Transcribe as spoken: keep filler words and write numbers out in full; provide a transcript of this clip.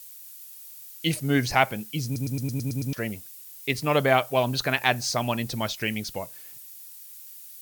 if moves happen, is streaming. It's not about, well, I'm just going to add someone into my streaming spot.